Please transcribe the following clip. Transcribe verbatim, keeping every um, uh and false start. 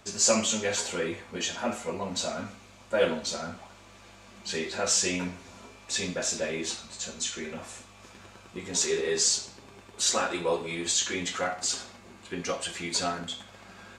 The Samsung S three, which I've had for a long time, very long time. See, it has seen seen better days. To turn the screen off, you can see it is slightly well used. Screen's cracked. It's been dropped a few times.